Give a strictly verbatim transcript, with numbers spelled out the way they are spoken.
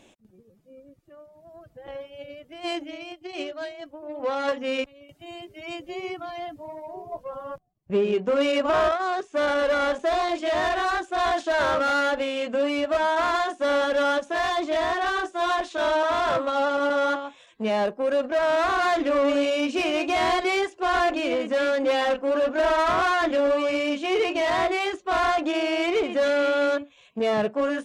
Vidui vasara sejera sashama, vidui vasara sejera sashama. Nerkur braliui žirgelis pagirdė, nerkur braliui žirgelis pagirdė, nerkur